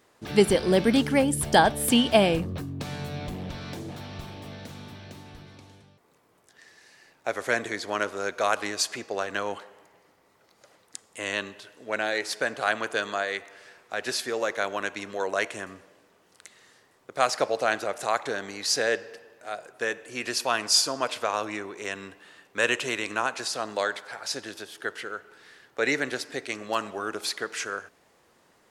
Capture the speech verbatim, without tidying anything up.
Visit liberty grace dot c a. I have a friend who's one of the godliest people I know. And when I spend time with him, I, I just feel like I want to be more like him. The past couple times I've talked to him, he said uh, that he just finds so much value in meditating, not just on large passages of Scripture, but even just picking one word of Scripture